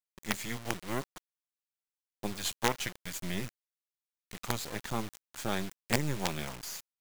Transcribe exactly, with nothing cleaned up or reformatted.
if you would work on this project with me, because I can't find anyone else